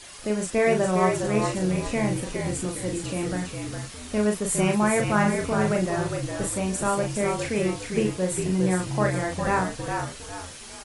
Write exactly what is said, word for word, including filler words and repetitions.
There was very little alteration in the appearance of the dismal city chamber. There was the same wire-blind reporter window, the same solitary tree, leafless in the narrow courtyard without.